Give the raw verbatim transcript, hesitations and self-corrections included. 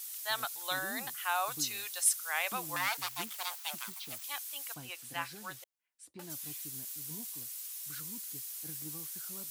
them learn how to describe a word. I can't think of the exact word. Спина противно вмокла, в желудке разливался холодок.